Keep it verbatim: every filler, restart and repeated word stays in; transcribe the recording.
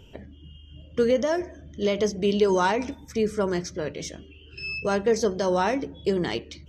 Together, let us build a world free from exploitation. Workers of the world, unite.